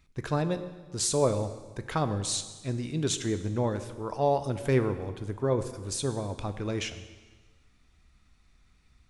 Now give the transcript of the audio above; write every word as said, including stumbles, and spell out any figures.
The climate, the soil, the commerce, and the industry of the north were all unfavorable to the growth of a servile population.